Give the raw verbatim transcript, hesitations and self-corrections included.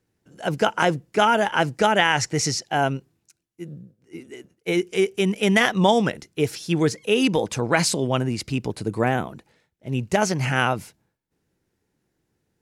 I've got, I've got to, I've got to ask. This is um, in in that moment, if he was able to wrestle one of these people to the ground, and he doesn't have